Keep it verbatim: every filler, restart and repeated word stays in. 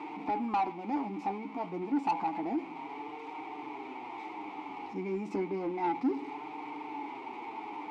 Turn ಮಾಡಿದ್ಮೇಲೆ ಒಂದು ಸ್ವಲ್ಪ ಬೆಂದರೆ ಸಾಕು ಆ ಕಡೆ. ಈಗ ಈ ಸೈಡು ಎಣ್ಣೆ ಹಾಕಿ